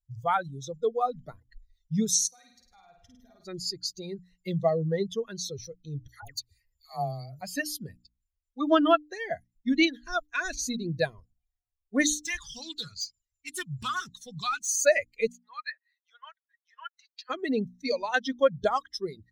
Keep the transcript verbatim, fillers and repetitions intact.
values of the World Bank. You cite uh, two thousand sixteen environmental and social impact uh, assessment. We were not there. You didn't have us sitting down. We're stakeholders. It's a bank, for God's sake. It's not a, you're not you're not determining theological doctrine